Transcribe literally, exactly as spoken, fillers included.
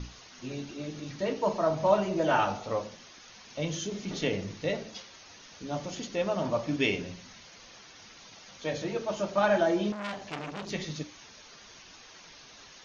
il, il, il tempo fra un polling e l'altro è insufficiente, il nostro sistema non va più bene. Cioè se io posso fare la in che mi dice se